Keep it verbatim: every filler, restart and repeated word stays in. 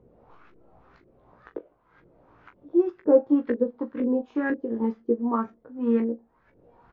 Есть какие-то достопримечательности в Москве?